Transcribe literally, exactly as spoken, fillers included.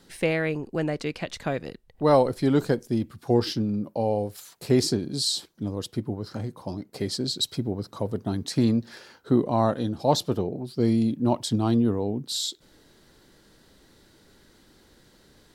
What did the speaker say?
faring when they do catch COVID? Well, if you look at the proportion of cases, in other words, people with, I hate calling it cases, it's people with COVID nineteen who are in hospital, the naught to nine-year-olds